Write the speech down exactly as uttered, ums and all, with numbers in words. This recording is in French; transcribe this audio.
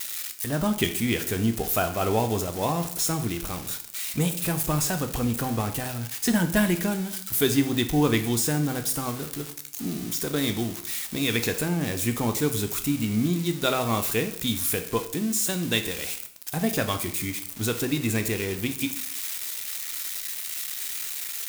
La banque Q est reconnue pour faire valoir vos avoirs sans vous les prendre. Mais quand vous pensez à votre premier compte bancaire, c'est dans le temps à l'école, là, vous faisiez vos dépôts avec vos cents dans la petite enveloppe. Hmm, c'était bien beau. Mais avec le temps, ce vieux compte-là vous a coûté des milliers de dollars en frais, puis vous ne faites pas une scène d'intérêt. Avec la banque Q, vous obtenez des intérêts élevés et